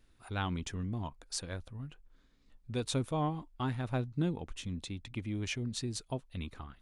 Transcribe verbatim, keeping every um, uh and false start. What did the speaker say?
Allow me to remark, Sir Ethelred, that so far I have had no opportunity to give you assurances of any kind.